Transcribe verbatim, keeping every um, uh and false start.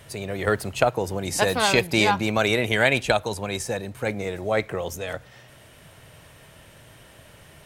So, you know, you heard some chuckles when he said Shifty yeah. and D-Money. You didn't hear any chuckles when he said impregnated white girls there.